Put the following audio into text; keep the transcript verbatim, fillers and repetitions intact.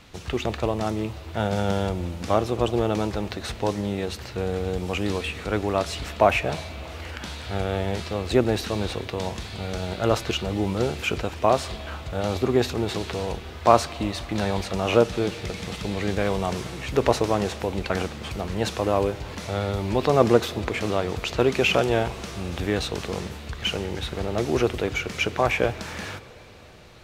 Tuż nad kolonami e, bardzo ważnym elementem tych spodni jest e, możliwość ich regulacji w pasie. E, to z jednej strony są to e, elastyczne gumy wszyte w pas, e, z drugiej strony są to paski spinające na rzepy, które po prostu umożliwiają nam dopasowanie spodni tak, żeby po prostu nam nie spadały. E, Motona Blackstone posiadają cztery kieszenie, dwie są to kieszenie umiejscowione na górze, tutaj przy, przy pasie.